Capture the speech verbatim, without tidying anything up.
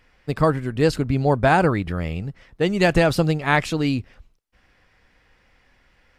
the cartridge or disc would be more battery drain. Then you'd have to have something actually